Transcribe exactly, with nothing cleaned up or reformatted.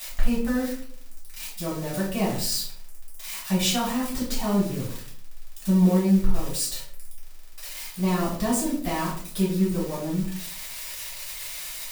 Paper, you'll never guess. I shall have to tell you. The Morning Post. Now, doesn't that give you the woman?